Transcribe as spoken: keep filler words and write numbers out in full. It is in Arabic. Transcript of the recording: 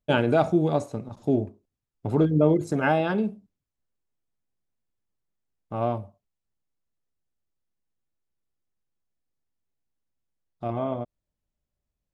يعني ده اخوه اصلا اخوه. المفروض ان ده ورث معاه يعني. اه. اه.